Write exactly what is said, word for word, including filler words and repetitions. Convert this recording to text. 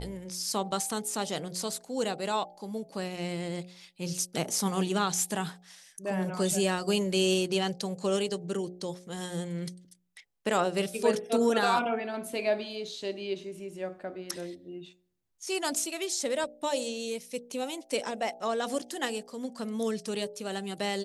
mm, so abbastanza, cioè non so scura, però comunque il- eh, sono olivastra, Beh, no, comunque sia, certo. quindi diventa un colorito brutto. Ehm, però per Di quel fortuna. sottotono che non si capisce, dici, sì, sì, ho capito che dici. Sì, non si capisce, però poi effettivamente, vabbè, ho la fortuna che comunque è molto reattiva la mia pelle.